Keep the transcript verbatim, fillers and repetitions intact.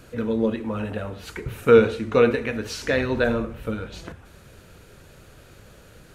the melodic minor down first. You've got to get the scale down first.